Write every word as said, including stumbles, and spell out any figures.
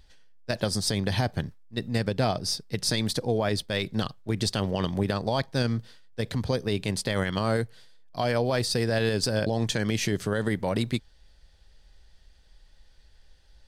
That doesn't seem to happen. It never does. It seems to always be, no, we just don't want them. We don't like them. They're completely against our M O. I always see that as a long-term issue for everybody.